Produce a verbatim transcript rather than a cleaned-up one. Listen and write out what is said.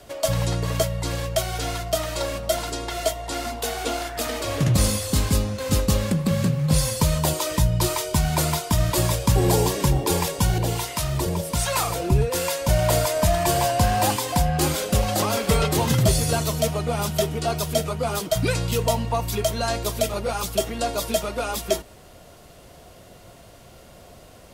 Flip it like a flippergram, make your bumper flip like a flippergram, flip it like a flippergram, flip.